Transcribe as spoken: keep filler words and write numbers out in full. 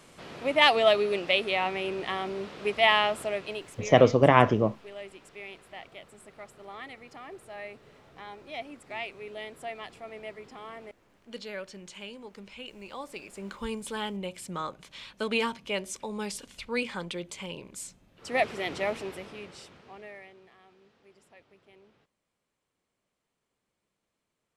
Without Willow, we wouldn't be here. I mean, um, with our sort of inexperience, zero socratico. Willow's experience that gets us across the line every time. So, um, yeah, he's great. We learn so much from him every time. The Geraldton team will compete in the Aussies in Queensland next month. They'll be up against almost three hundred teams. To represent Geraldton's a huge honour, and um, we just hope we can